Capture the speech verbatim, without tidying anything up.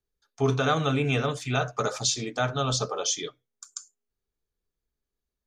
Portarà una línia d'enfilat per a facilitar-ne la separació.